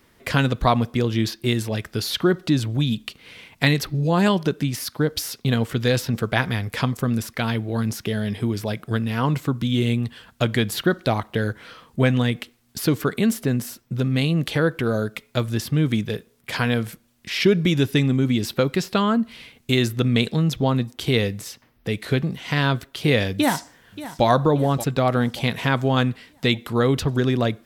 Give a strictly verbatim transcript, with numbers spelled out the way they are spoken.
Kind of the problem with Beetlejuice is like the script is weak. And it's wild that these scripts, you know, for this and for Batman come from this guy, Warren Scarron, who was like renowned for being a good script doctor. When like, so for instance, the main character arc of this movie that kind of should be the thing the movie is focused on is the Maitlands wanted kids. They couldn't have kids. Yeah. Yeah. Barbara yeah. wants a daughter and can't have one. They grow to really like